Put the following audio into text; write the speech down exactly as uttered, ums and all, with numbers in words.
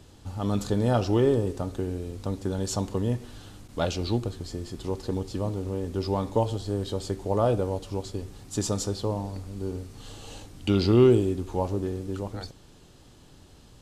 À m'entraîner, à jouer, et tant que, tant que tu es dans les cent premiers, bah, je joue parce que c'est toujours très motivant de jouer, de jouer encore sur ces, sur ces cours-là et d'avoir toujours ces, ces sensations de, de jeu et de pouvoir jouer des, des joueurs comme ça.